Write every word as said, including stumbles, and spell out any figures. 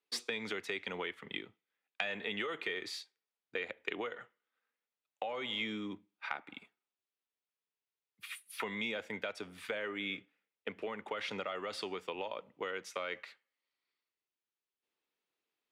things are taken away from you. And in your case, they they were. Are you happy? For me, I think that's a very important question that I wrestle with a lot, where it's like,